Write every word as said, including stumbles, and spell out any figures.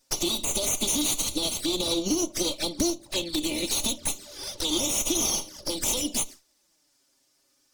Steekt das Gesicht nach einer Luke am Bugende gerichtet, lässt sich und fällt